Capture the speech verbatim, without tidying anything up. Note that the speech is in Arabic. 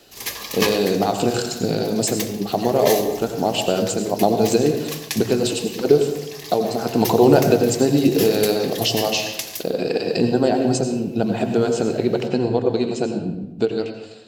آه، مع فراخ آه، مثلا محمره او فراخ ما اعرفش بقى مثلا معموله ازاي بكذا صوص مختلف، او مثلا حتى مكرونه، ده بالنسبه لي آه، عشرة على عشرة. آه، انما يعني مثلا لما احب مثلا اجيب اكل تاني من بره بجيب مثلا برجر.